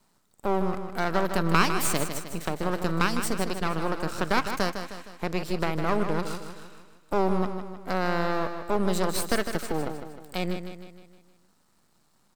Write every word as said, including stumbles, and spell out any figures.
om uh, welke mindset, in feite, welke mindset heb ik nodig, welke gedachten heb ik hierbij nodig om, uh, om mezelf sterk te voelen. En